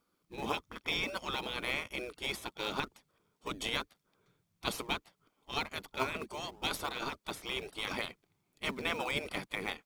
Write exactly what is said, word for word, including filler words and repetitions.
محققین علماء نے ان کی ثقافت، حجیت، تثبت اور اتقان کو بصراحت تسلیم کیا ہے۔ ابن معین کہتے ہیں